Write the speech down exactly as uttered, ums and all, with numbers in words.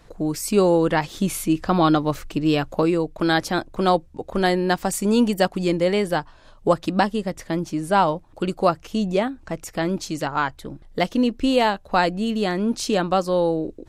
sio rahisi kama wanavyofikiria. Kwa hiyo kuna, kuna kuna nafasi nyingi za kujiendeleza wakibaki katika nchi zao kuliko wakija katika nchi za watu. Lakini pia kwa ajili ya nchi ambazo